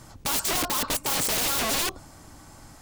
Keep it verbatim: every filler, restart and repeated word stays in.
Paschim Pakistan శరణార్థులు